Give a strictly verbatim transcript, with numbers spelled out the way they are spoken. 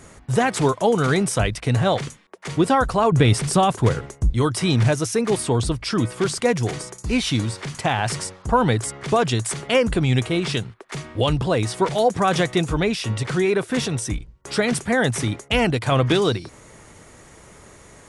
That's where Owner Insight can help. With our cloud-based software, your team has a single source of truth for schedules, issues, tasks, permits, budgets, and communication. One place for all project information to create efficiency, transparency, and accountability.